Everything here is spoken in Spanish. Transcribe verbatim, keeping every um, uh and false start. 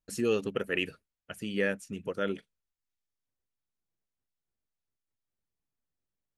ha sido tu preferido? Así ya sin importar. el-